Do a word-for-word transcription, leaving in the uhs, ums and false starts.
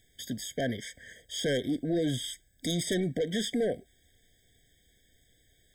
studied Spanish, so it was decent, but just not